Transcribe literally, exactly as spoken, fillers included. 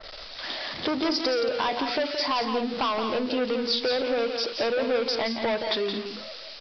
To this day, artifacts have been found including spearheads, arrowheads and pottery.